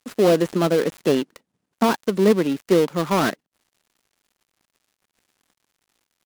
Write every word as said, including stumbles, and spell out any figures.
before this mother escaped, thoughts of liberty filled her heart.